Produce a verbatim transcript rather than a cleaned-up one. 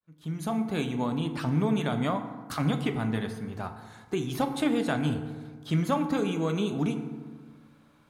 김성태 의원이 당론이라며 강력히 반대를 했습니다. 근데 이석채 회장이 김성태 의원이 우리